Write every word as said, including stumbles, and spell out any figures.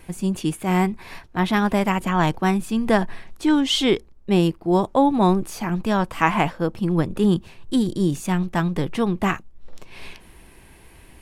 星期三马上要带大家来关心的就是美国欧盟强调台海和平稳定意义相当的重大。